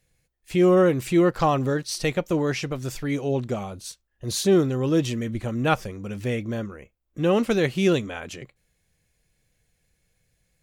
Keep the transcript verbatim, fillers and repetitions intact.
Fewer and fewer converts take up the worship of the three old gods, and soon the religion may become nothing but a vague memory. Known for their healing magic,